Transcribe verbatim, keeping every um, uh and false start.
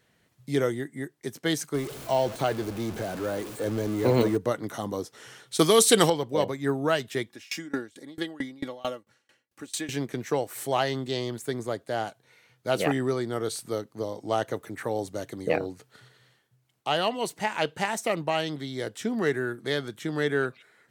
you know, you're, you're, it's basically all tied to the D-pad, right? And then you have mm-hmm. your button combos. So those tend to hold up well, but you're right, Jake, the shooters, anything where you need a lot of precision control, flying games, things like that, that's yeah. where you really notice the, the lack of controls back in the yeah. old. I almost, pa- I passed on buying the uh, Tomb Raider. They had the Tomb Raider